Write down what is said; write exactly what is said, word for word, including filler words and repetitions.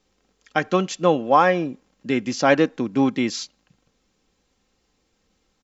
I don't know why they decided to do this.